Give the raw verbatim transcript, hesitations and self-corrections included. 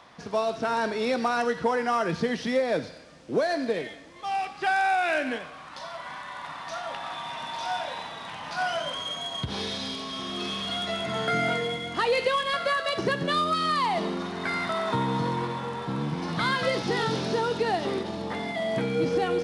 Of all time E M I recording artist. Here she is, Wendy Moulton. How you doing out there? Make some noise. Oh, you sound so good. You sound